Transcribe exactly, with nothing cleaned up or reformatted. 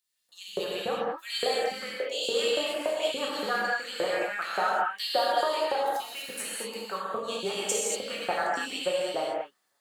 எனினும் விளையாட்டுக்கு ஏற்பட்ட விளையாட்டுக்கு விளையாடப்பட்டால் தற்காலிக சிகிச்சைக்கும் எச்சரிக்கை நடத்தி